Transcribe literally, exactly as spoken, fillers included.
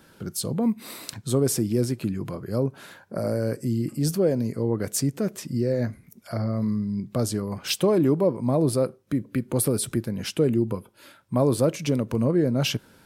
pred sobom. Zove se Jezik i ljubav, jel? Uh, I izdvojeni ovoga citat je, um, pazi ovo, što je ljubav? Malo za, pi, pi, postavili su pitanje, što je ljubav? Malo začuđeno ponovio je naše